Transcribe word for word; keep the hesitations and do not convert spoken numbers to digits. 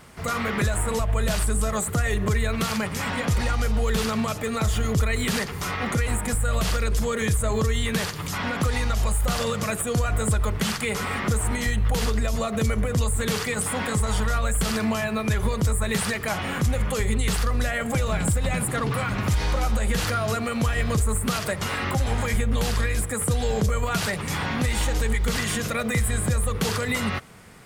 Біля села поля всі заростають бур'янами, як плями болю на мапі нашої України. Українські села перетворюються у руїни. На коліна поставили працювати за копійки. Висміюють побут для влади, ми бидло селюки. Сука зажралися, немає на них гонти залізняка. Не в той гній стромляє вила, селянська рука. Правда гірка, але ми маємо це знати. Кому вигідно українське село вбивати, нищити віковіші традиції, зв'язок поколінь.